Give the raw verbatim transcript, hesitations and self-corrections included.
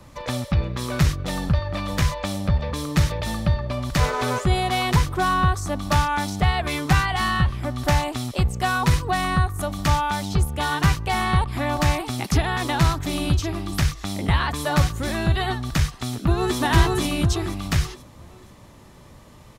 Sitting across the bar, staring right at her prey. It's going well so far, she's gonna get her way. Nocturnal creatures are not so prudent. The moon's my teacher.